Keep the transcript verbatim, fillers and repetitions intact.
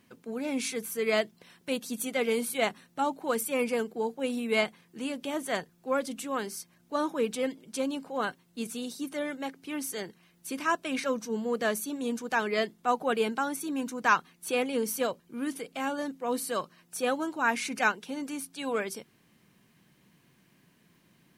不认识此人。被提及的人选包括现任国会议员 Leah Gazan、Gord Jones、关慧珍 Jenny Cohen 以及 Heather McPherson。其他备受瞩目的新民主党人包括联邦新民主党前领袖 Ruth Ellen Brosso、前温哥华市长 Kennedy Stewart。